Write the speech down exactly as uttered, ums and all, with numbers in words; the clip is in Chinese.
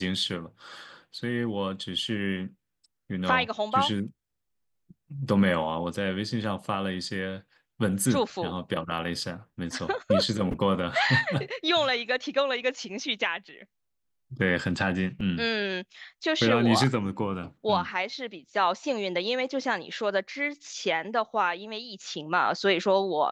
经事了，所以我只是，you 发一 know，个红包，就是都没有啊。我在微信上发了一些文字，然祝福，后表达了一下。没错，你是怎么过的？用了一个提供了一个情绪价值。对，很差劲。嗯，嗯，就不知是我，道你是怎么过的？我嗯还是比较幸运的，因为就像你说的，之前的话，因为疫情嘛，所以说我